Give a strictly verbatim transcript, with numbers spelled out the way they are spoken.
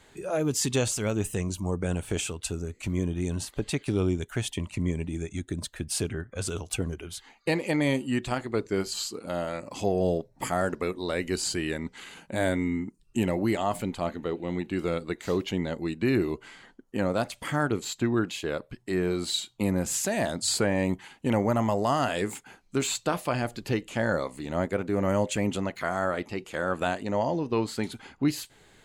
I would suggest there are other things more beneficial to the community, and particularly the Christian community, that you can consider as alternatives. And and uh, you talk about this uh, whole part about legacy, and and you know, we often talk about when we do the the coaching that we do. You know, that's part of stewardship, is in a sense saying, you know, when I'm alive, there's stuff I have to take care of. You know, I got to do an oil change on the car. I take care of that. You know, all of those things. We